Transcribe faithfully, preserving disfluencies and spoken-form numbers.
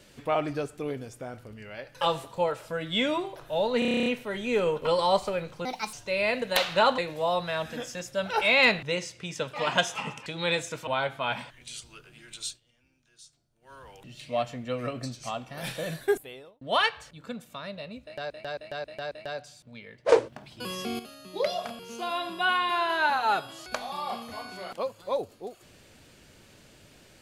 Probably just throw in a stand for me, right? Of course, for you, only for you, we'll also include a stand that doubles a wall-mounted system and this piece of plastic. Two minutes to Wi-Fi. You're just, you're just in this world. You're just watching Joe Rogan's podcast. Fail? What? You couldn't find anything? That, that, that, that, that's weird. P C. Woo! Some vibes! Oh, oh, oh.